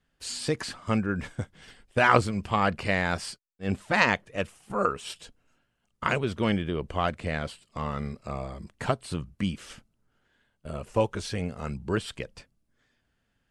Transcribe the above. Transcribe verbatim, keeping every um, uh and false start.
six hundred thousand podcasts. In fact, at first, I was going to do a podcast on um, cuts of beef, uh, focusing on brisket.